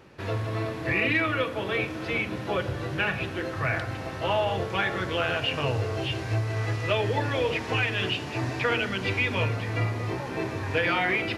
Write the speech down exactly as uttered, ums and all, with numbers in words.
Beautiful eighteen-foot Mastercraft, all fiberglass hulls. The world's finest tournament ski boat. They are each